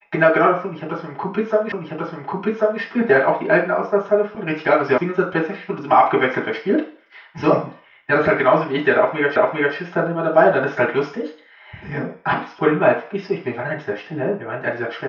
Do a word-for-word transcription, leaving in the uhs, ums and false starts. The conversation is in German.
Genau, genau, ich habe das mit dem Kumpitzer gespielt, ich habe das mit dem Kumpitzer gespielt, der hat auch die alten Auslandshalle von, richtig geil, also Singles PlayStation, das ist immer abgewechselt, wer spielt. So, der hat das halt genauso wie ich, der hat auch mega, auch mega Schiss dann immer dabei, dann ist es halt lustig. Ja. Aber das Problem war halt wirklich so, ich, wir waren an dieser Stelle, wir waren an dieser Stelle,